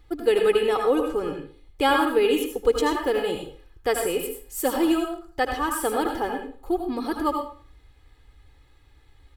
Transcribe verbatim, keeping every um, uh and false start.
गडबडीला ओळखून त्यावर वेळीच उपचार करणे तसेच सहयोग तथा समर्थन खूप महत्त्व